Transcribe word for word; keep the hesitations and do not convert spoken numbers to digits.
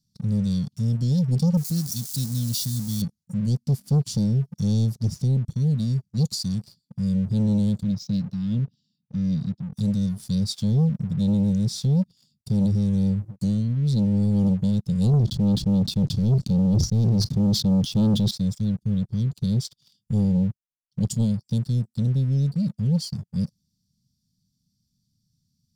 Internet. And yeah, we got a big update now to show about what the future of the third party looks like. Um, Henry Nankivell sat down uh, at the end of last year, beginning of this year, kind of had a goals and where we want to be at the end of twenty twenty-two talk, and with that has come some changes to the third party podcast, um, which we think are going to be really great, honestly.